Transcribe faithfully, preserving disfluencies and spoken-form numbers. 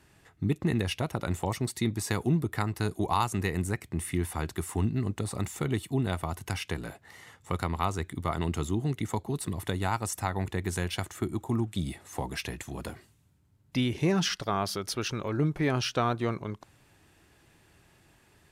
Mitten in der Stadt hat ein Forschungsteam bisher unbekannte Oasen der Insektenvielfalt gefunden und das an völlig unerwarteter Stelle. Volker Mrazek über eine Untersuchung, die vor kurzem auf der Jahrestagung der Gesellschaft für Ökologie vorgestellt wurde. Die Heerstraße zwischen Olympiastadion und